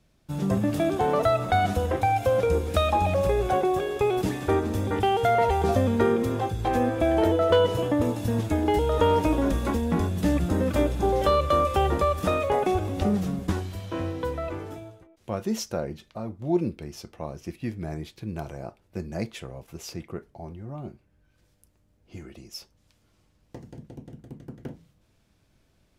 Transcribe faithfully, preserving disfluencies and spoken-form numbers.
By this stage, I wouldn't be surprised if you've managed to nut out the nature of the secret on your own. Here it is.